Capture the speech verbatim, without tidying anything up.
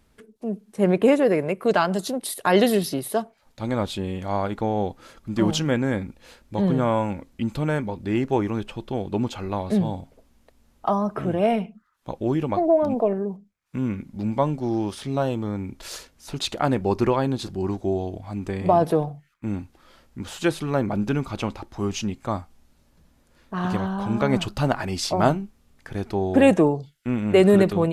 좀 재밌게 해줘야 되겠네. 그거 나한테 좀 치- 알려줄 수 있어? 당연하지. 아, 이거, 근데 어, 요즘에는 막 응, 그냥 인터넷 막 네이버 이런 데 쳐도 너무 잘 응. 나와서, 아, 음, 그래? 막 오히려 막, 문, 성공한 걸로. 음, 문방구 슬라임은 솔직히 안에 뭐 들어가 있는지도 모르고 한데, 맞아. 음, 뭐 수제 슬라임 만드는 과정을 다 보여주니까 이게 막 건강에 아, 좋다는 어. 아니지만, 그래도, 그래도 음, 음, 내 눈에 그래도, 보니